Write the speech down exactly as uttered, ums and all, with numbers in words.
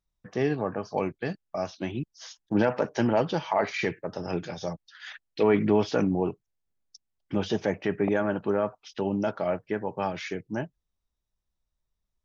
Waterfall पे पास में ही मुझे पत्थर मिला जो हार्ट शेप का था हल्का सा। तो एक दोस्त अनमोल, मैं उससे फैक्ट्री पे गया, मैंने पूरा स्टोन ना काट के प्रॉपर हार्ट शेप में